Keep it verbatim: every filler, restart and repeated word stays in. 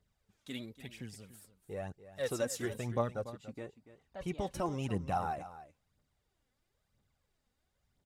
getting pictures of. Yeah. So that's your thing, Barb. That's what you get. People tell me to die.